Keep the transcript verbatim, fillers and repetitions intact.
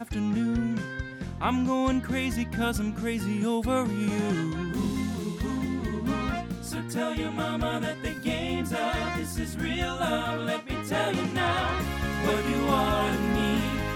afternoon. I'm going crazy cause I'm crazy over you. So tell your mama that the game's up. This is real love, let me tell you now what you are to me.